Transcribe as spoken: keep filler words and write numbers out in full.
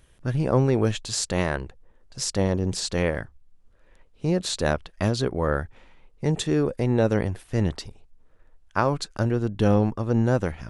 but he only wished to stand, to stand and stare. He had stepped, as it were, into another infinity, out under the dome of another heaven.